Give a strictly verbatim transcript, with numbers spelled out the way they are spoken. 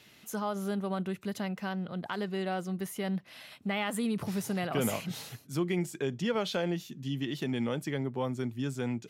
zu Hause sind, wo man durchblättern kann und alle Bilder so ein bisschen, naja, semi-professionell aussehen. Genau. So ging es äh, dir wahrscheinlich, die wie ich in den neunzigern geboren sind. Wir sind